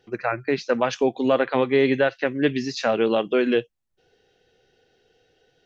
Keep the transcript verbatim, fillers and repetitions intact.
kanka. İşte başka okullara kavgaya giderken bile bizi çağırıyorlardı. Öyle